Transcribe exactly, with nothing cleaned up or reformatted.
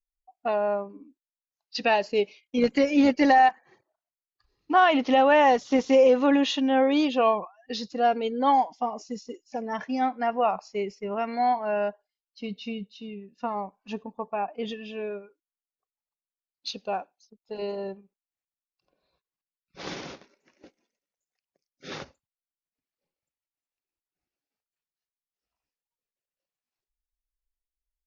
Euh, je sais pas, c'est, il était, il était là. Non, il était là, ouais, c'est c'est evolutionary, genre, j'étais là, mais non, enfin, c'est c'est- ça n'a rien à voir. C'est c'est vraiment, euh, tu tu tu, enfin, je comprends pas. Et je je je sais pas, c'était.